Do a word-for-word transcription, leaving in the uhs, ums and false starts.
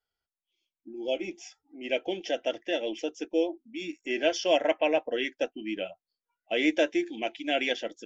Lugaritz-Mirakontxa tartea gauzatzeko bi eraso-arrapala proiektatu dira, haietatik makinaria sartzeko.